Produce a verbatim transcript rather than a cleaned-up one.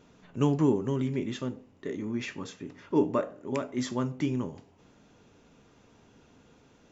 no bro no limit this one that you wish was free oh but what is one thing know